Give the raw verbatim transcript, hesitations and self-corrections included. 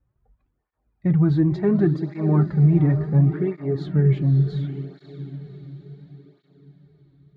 It was intended to be more comedic than previous versions.